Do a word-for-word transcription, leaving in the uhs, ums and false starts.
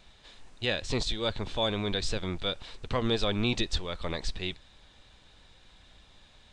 Yeah, it seems to be working fine in Windows seven, but the problem is I need it to work on X P.